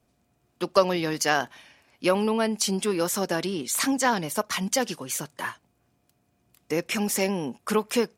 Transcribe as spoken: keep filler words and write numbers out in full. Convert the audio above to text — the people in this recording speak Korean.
뚜껑을 열자 영롱한 진조 여섯 알이 상자 안에서 반짝이고 있었다. 내 평생 그렇게